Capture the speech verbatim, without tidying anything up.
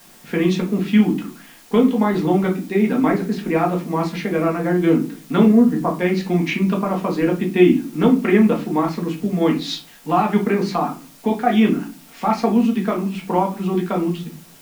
Referência com filtro. Quanto mais longa a piteira, mais resfriada a fumaça chegará na garganta. Não use papéis com tinta para fazer a piteira. Não prenda a fumaça nos pulmões. Lave o prensado. Cocaína. Faça uso de canudos próprios ou de canudos